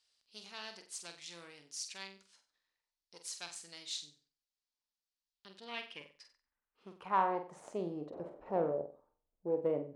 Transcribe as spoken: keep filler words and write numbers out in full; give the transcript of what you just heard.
He had its luxuriant strength, its fascination. And like it, he carried the seed of peril within.